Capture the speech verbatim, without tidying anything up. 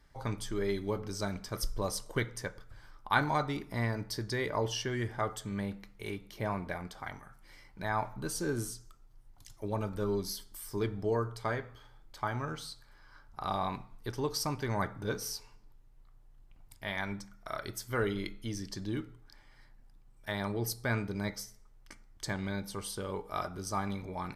Welcome to a Web Design Tuts Plus quick tip. I'm Adi, and today I'll show you how to make a countdown timer. Now, this is one of those flipboard type timers. Um, it looks something like this, and uh, it's very easy to do. And we'll spend the next ten minutes or so uh, designing one